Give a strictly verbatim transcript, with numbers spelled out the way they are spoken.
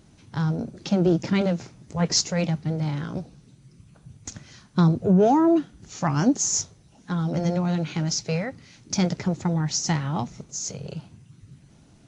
um, can be kind of like straight up and down. Um, warm fronts um, in the northern hemisphere tend to come from our south. Let's see.